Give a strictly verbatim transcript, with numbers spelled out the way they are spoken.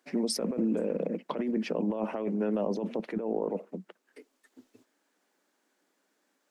في المستقبل القريب ان شاء الله هحاول ان انا اظبط كده واروح.